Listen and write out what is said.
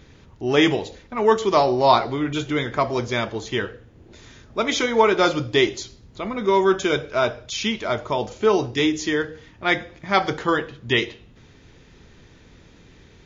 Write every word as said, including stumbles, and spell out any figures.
Labels, and it works with a lot. We were just doing a couple examples here. Let me show you what it does with dates. So I'm going to go over to a, a sheet I've called Fill Dates here, and I have the current date.